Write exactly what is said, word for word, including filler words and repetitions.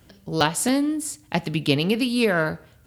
lessons at the beginning of the year